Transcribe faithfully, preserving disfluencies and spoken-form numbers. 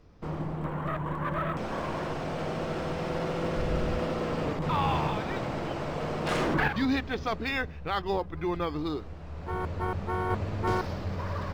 You hit this up here, and I'll go up and do another hood.